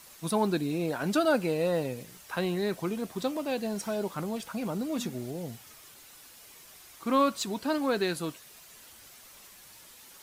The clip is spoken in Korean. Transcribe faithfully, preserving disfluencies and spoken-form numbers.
구성원들이 안전하게 다닐 권리를 보장받아야 되는 사회로 가는 것이 당연히 맞는 것이고, 그렇지 못하는 거에 대해서